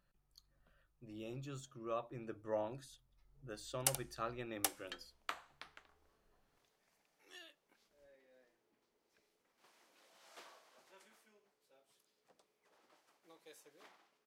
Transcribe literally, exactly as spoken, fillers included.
The Angels grew up in the Bronx, the son of Italian immigrants. Não quer saber?